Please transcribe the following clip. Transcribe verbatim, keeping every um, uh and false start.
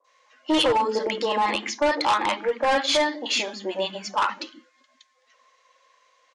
He also became an expert on agricultural issues within his party.